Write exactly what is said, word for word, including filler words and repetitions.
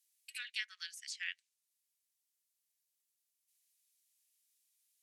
Gölge adaları seçerdim.